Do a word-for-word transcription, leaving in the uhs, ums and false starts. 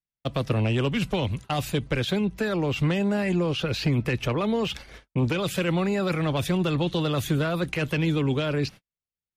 La patrona y el obispo hace presente a los MENA y los sin techo. Hablamos de la ceremonia de renovación del voto de la ciudad que ha tenido lugar este